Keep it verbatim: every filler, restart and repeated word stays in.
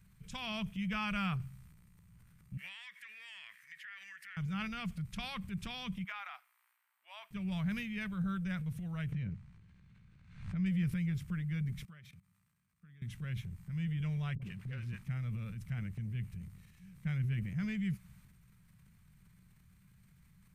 talk, you got to walk the walk. Let me try one more time. It's not enough to talk the talk, you got to walk the walk. How many of you ever heard that before right then? How many of you think it's a pretty good expression? Pretty good expression. How many of you don't like it because it's kind of a, it's kind of convicting? Kind of convicting. How many of you